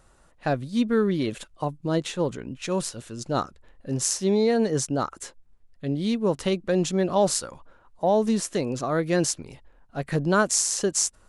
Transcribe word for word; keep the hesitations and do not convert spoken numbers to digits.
Have ye bereaved of my children? Joseph is not, and Simeon is not, and ye will take Benjamin also. All these things are against me. I could not sit still